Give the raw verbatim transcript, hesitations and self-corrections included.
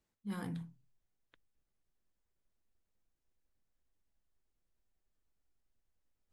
Yani.